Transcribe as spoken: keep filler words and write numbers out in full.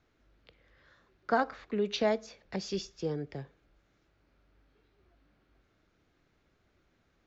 как включать ассистента